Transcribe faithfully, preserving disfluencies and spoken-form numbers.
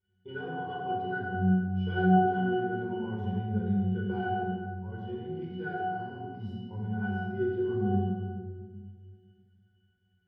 اینا رو با هم قاطی نکنید. شاید ما کم میلیون ما آرژینین داریم که بله، آرژینین یکی از همون بیست آمینو اسیدیه که من بهتون گفتم.